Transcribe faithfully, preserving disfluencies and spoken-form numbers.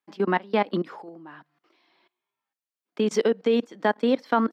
Radio Maria in Goma. Deze update dateert van